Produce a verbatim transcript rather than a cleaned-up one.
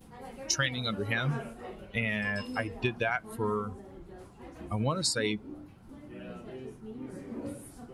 training under him, and I did that for, I want to say,